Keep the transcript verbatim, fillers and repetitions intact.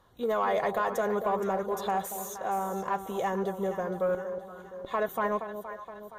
You know, I, I got done with all the medical tests um, at the end of November, had a final